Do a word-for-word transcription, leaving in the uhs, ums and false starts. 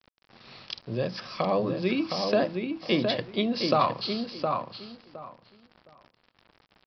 That's how That's they how say it in South. In South.